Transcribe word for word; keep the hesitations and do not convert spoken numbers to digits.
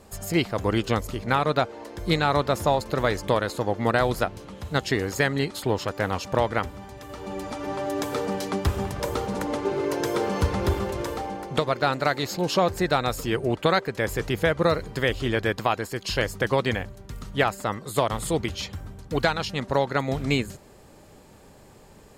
svih aboriđanskih naroda i naroda sa ostrva iz Toresovog Moreuza, na čijoj zemlji slušate naš program. Dobar dan, dragi slušaoci, danas je utorak, deseti februar dve hiljade dvadeset šeste. godine. Ja sam Zoran Subić. U današnjem programu niz